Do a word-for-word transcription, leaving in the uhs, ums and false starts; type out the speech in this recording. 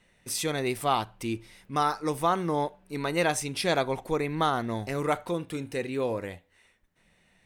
dei fatti, ma lo fanno in maniera sincera, col cuore in mano. È un racconto interiore.